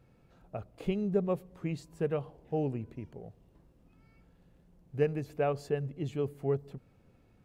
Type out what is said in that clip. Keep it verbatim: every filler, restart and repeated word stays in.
a kingdom of priests and a holy people. Then didst thou send Israel forth to